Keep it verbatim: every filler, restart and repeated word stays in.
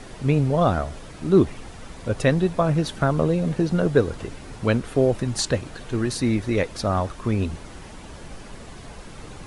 Meanwhile, Louis, attended by his family and his nobility, went forth in state to receive the exiled queen.